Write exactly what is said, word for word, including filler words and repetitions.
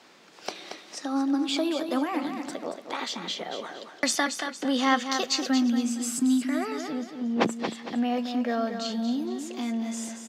So um, let me show you what they're wearing. It's like a little fashion show. First up, we have Kit. She's wearing these sneakers, these American Girl jeans, and this